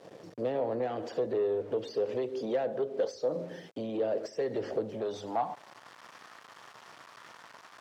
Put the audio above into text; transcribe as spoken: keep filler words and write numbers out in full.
mais on est en train de, d'observer qu'il y a d'autres personnes qui accèdent frauduleusement